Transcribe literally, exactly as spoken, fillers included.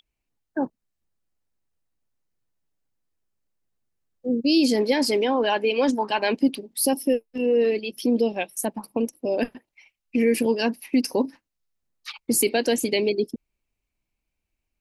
Oui, j'aime bien, j'aime bien regarder. Moi, je regarde un peu tout, sauf euh, les films d'horreur. Ça, par contre, euh, je, je regarde plus trop. Je sais pas toi si t'aimes bien les films.